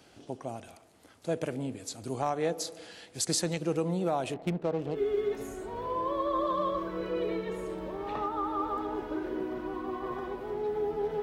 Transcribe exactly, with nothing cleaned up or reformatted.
pokládá. To je první věc. A druhá věc, jestli se někdo domnívá, že tímto rozhodnutím...